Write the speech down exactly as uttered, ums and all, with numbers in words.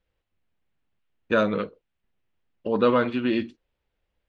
Yani o da bence bir et-